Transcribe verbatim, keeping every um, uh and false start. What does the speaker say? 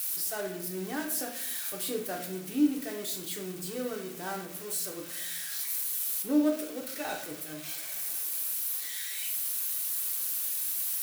Стали извиняться. Вообще так не били, конечно, ничего не делали, да, ну просто вот, ну вот, вот как это?